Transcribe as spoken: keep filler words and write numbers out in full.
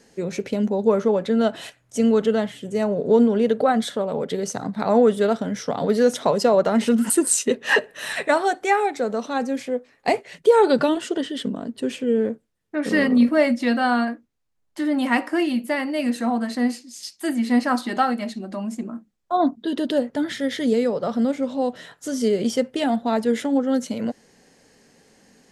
有失偏颇，或者说我真的经过这段时间，我我努力的贯彻了我这个想法，然后我觉得很爽，我觉得嘲笑我当时的自己。然后第二者的话就是，哎，第二个刚刚说的是什么？就是就是你会觉得，就是你还可以在那个时候的身自己身上学到一点什么东西吗？嗯，对对对，当时是也有的，很多时候自己一些变化，就是生活中的潜移默